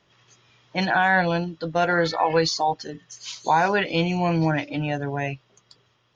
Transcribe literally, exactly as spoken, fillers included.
In Ireland, the butter is always salted. Why would anyone want it any other way?